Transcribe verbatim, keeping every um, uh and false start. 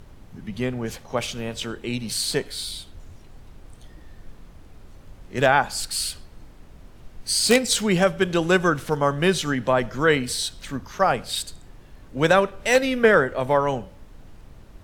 We begin with question and answer eighty-six. It asks, since we have been delivered from our misery by grace through Christ, without any merit of our own,